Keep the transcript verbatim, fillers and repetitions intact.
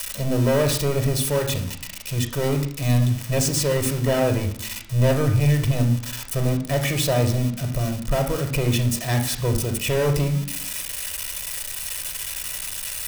in the lower state of his fortune. His great and necessary frugality never hindered him from exercising upon proper occasions acts both of charity